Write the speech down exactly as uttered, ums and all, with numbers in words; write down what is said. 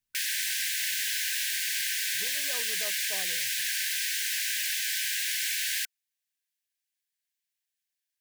Вы меня уже достали.